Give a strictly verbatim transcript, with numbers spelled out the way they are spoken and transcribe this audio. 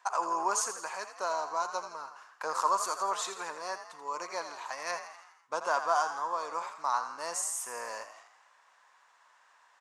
ووصل لحتة بعد ما كان خلاص يعتبر شبه مات ورجع للحياة، بدأ بقى ان هو يروح مع الناس